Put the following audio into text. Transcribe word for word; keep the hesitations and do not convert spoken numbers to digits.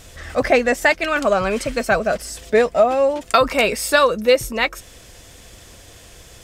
Okay, the second one, hold on, let me take this out without spill. Oh, okay, so this next